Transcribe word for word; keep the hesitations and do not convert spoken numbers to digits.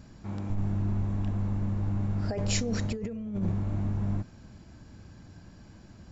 хочу в тюрьму.